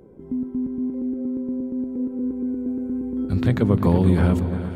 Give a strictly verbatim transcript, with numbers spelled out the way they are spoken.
And think of a goal you have